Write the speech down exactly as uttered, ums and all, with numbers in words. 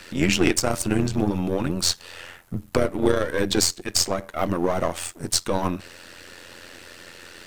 Usually it's afternoons more than mornings, but where it just, it's like I'm a write-off. It's gone.